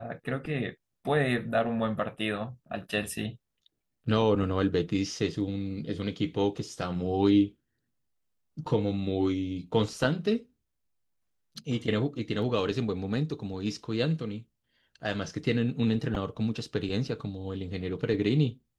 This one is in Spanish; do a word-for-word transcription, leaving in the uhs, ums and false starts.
creo que puede dar un buen partido al Chelsea. No, no, no, el Betis es un, es un equipo que está muy, como muy constante y tiene, ju- y tiene jugadores en buen momento como Isco y Anthony. Además que tienen un entrenador con mucha experiencia como el ingeniero Peregrini.